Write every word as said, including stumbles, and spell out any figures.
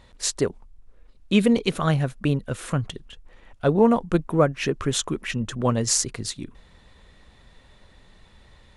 Still, even if I have been affronted, I will not begrudge a prescription to one as sick as you.